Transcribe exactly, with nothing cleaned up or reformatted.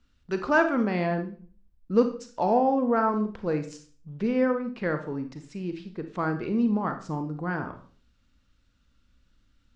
The clever man looked all around the place very carefully to see if he could find any marks on the ground.